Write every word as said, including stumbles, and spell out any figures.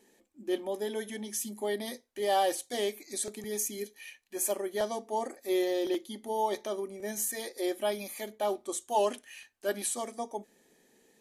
del modelo Ioniq cinco N T A Spec. Eso quiere decir desarrollado por eh, el equipo estadounidense eh, Bryan Herta Autosport. Dani Sordo